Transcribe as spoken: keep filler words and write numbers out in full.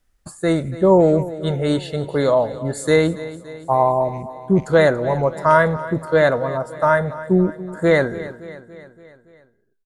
Say dove in Haitian Creole. You say um, toutrelle. One more time, toutrelle. One last time, toutrelle.